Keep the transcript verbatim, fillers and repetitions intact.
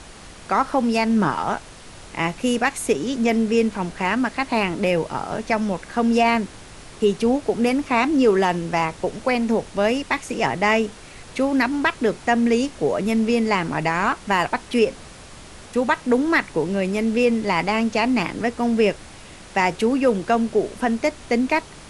có không gian mở. À, khi bác sĩ, nhân viên phòng khám và khách hàng đều ở trong một không gian thì chú cũng đến khám nhiều lần và cũng quen thuộc với bác sĩ ở đây. Chú nắm bắt được tâm lý của nhân viên làm ở đó và bắt chuyện. Chú bắt đúng mặt của người nhân viên là đang chán nản với công việc và chú dùng công cụ phân tích tính cách